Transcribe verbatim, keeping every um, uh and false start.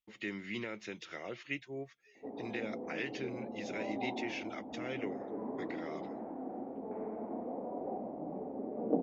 Auf dem Wiener Zentralfriedhof in der Alten Israelitischen Abteilung begraben.